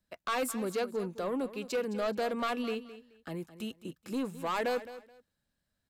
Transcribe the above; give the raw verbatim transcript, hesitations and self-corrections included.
आयज म्हजे गुंतवणुकीचेर नदर मारली आनी ती इतली वाडत